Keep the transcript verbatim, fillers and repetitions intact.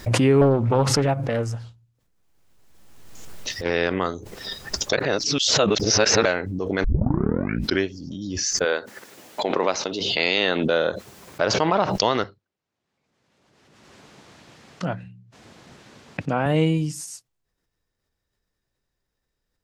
Aqui o bolso já pesa. É, mano. É assustador pensar esse lugar. Documento, entrevista, comprovação de renda. Parece uma maratona. É. Mas